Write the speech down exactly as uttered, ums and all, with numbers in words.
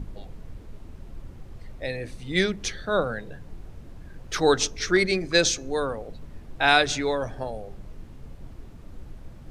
And if you turn towards treating this world as your home,